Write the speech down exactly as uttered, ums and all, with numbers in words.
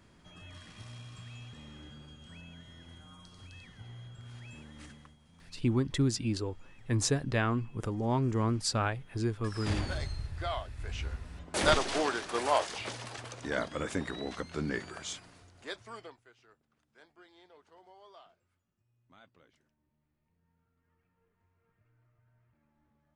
He went to his easel and sat down with a long-drawn sigh as if of relief. Thank God, Fisher. That aborted the launch. Yeah, but I think it woke up the neighbors. Get through them, Fisher. Then bring in Otomo alive. My pleasure.